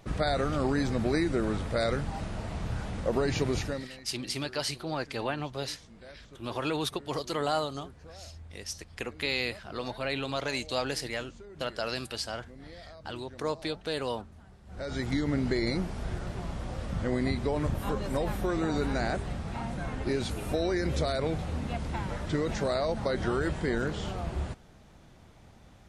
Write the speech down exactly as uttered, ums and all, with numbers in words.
Pattern or reason to believe there was a pattern of racial discrimination. Sí, sí me quedo así como de que bueno, pues, pues mejor le busco por otro lado, ¿no? Este, creo que a lo mejor ahí lo más redituable sería tratar de empezar algo propio, pero as a human being, and we need go no, no further than that, is fully entitled to a trial by jury of peers.